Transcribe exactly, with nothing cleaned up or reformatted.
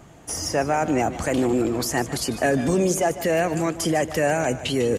Ça va, mais après, non, non, non, c'est impossible. Euh, brumisateur, ventilateur, et puis euh,